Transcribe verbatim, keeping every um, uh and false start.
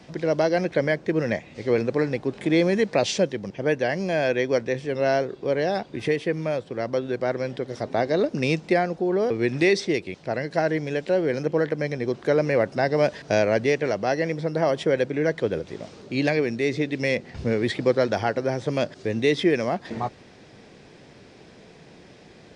අපිට ලබා ගන්න ක්‍රමයක් තිබුණේ නැහැ. ඒක වෙළඳපොළ නිකුත් කිරීමේදී ප්‍රශ්න තිබුණා. හැබැයි දැන් රේගු අධ්‍යක්ෂ ජනරාල්වරයා විශේෂයෙන්ම සුරාබදු දෙපාර්තමේන්තුවක කතා කරලා නීත්‍යානුකූලව වෙන්දේසියකින් තරඟකාරී මිලට වෙළඳපොළට මේක නිකුත් කළා මේ වටිනාකම රජයට ලබා ගැනීම සඳහා අවශ්‍ය වැඩපිළිවෙලක් යොදලා තියෙනවා. ඊළඟ වෙන්දේසියේදී මේ විස්කි බෝතල් දහඅට දහසම වෙන්දේසි වෙනවා.